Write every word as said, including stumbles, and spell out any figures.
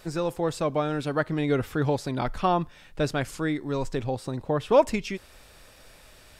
Zillow for sale by owners, I recommend you go to free wholesaling dot com. That's my free real estate wholesaling course where I'll teach you